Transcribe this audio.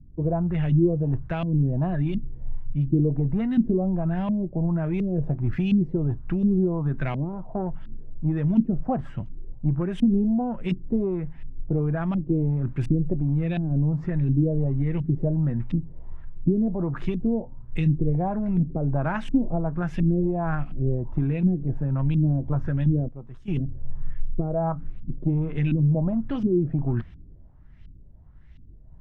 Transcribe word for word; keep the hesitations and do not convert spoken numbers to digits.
grandes ayudas del Estado ni de nadie, y que lo que tienen se lo han ganado con una vida de sacrificio, de estudio, de trabajo y de mucho esfuerzo. Y por eso mismo este programa que el presidente Piñera anuncia en el día de ayer oficialmente tiene por objeto entregar un espaldarazo a la clase media eh, chilena, que se denomina clase media protegida, para que en los momentos de dificultad